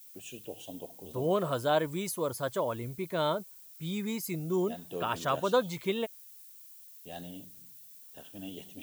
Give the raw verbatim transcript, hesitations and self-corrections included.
दोन हजार वीस वर्साच्या ऑलिंपिकांत पी व्ही सिंधून कांशा पदक जिखिल्लें.